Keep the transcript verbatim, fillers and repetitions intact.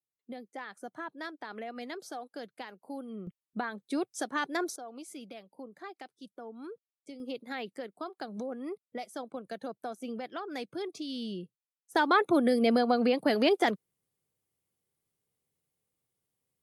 เนื่องจากสภาพน้ำตามแล้วแม่น้ำสองเกิดการขุ่นบางจุดสภาพน้ำสองมีสีแดงขุ่นคล้ายกับขี้ตมจึงเฮ็ดให้เกิดความกังวลและส่งผลกระทบต่อสิ่งแวดล้อมในพื้นที่ชาวบ้านผู้หนึ่งในเมืองวังเวียงแขวงเวียงจันทน์